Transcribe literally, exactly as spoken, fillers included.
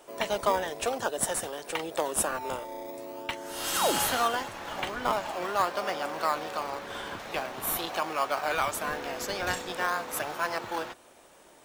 大概個零鐘頭嘅車程咧，終於到站啦。細個咧好耐好耐都未飲過呢個楊枝甘露嘅海流山嘅，所以咧依家整翻一杯。